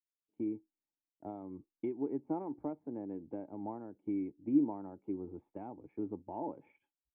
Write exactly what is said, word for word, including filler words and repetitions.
Um, it it's not unprecedented that a monarchy, the monarchy, was established. It was abolished